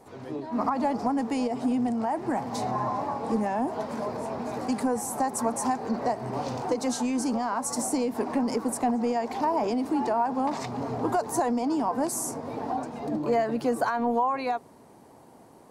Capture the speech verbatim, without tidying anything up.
I don't want to be a human lab rat, you know, because that's what's happened. That they're just using us to see if it can, if it's going to be okay. And if we die, well, we've got so many of us. Yeah, because I'm worried.